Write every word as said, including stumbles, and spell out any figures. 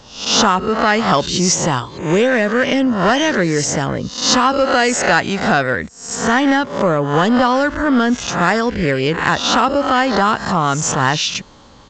Shopify helps you sell wherever and whatever you're selling. Shopify's got you covered. Sign up for a one dollar per month trial period at shopify dot com slash